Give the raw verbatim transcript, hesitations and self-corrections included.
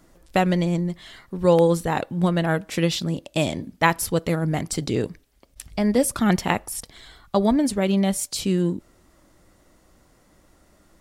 feminine roles that women are traditionally in. That's what they were meant to do. In this context, a woman's readiness to